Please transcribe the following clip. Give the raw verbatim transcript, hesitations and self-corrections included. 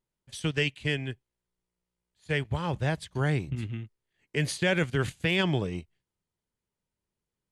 so they can say, wow, that's great. Mm-hmm. Instead of their family